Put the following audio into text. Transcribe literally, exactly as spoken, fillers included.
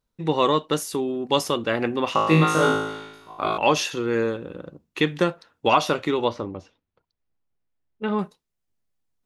بهارات بس وبصل، ده احنا بنبقى حاطين مثلا عشر كبده وعشرة كيلو بصل مثلا. اهو.